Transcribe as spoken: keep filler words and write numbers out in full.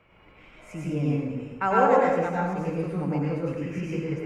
Siguiente. Ahora que estamos en estos momentos difíciles